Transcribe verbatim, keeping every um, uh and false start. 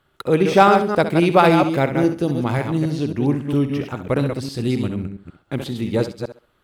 عالی شان تقریب آیہِ کرنہٕ تہٕ مہرِنہِ ہٕنٛز ڈوٗلۍ تُج اکبرن تہٕ سلیمن أمۍ سٕنٛزِ یزتہٕ